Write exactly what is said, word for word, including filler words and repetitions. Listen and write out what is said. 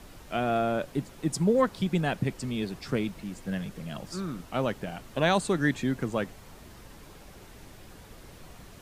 Uh, it's it's more keeping that pick to me as a trade piece than anything else. Mm, I like that, and I also agree too because like